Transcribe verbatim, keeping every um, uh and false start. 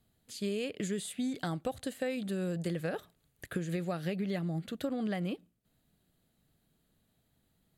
qui est, je suis un portefeuille de, d'éleveurs que je vais voir régulièrement tout au long de l'année.